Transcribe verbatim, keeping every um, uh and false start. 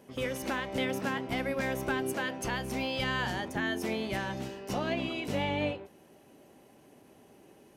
Here a spot, there a spot, everywhere a spot, spot, Tazria, Tazria, oy vey.